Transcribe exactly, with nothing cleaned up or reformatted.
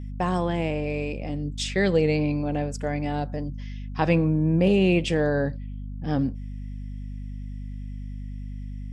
ballet and cheerleading when I was growing up, and having major um,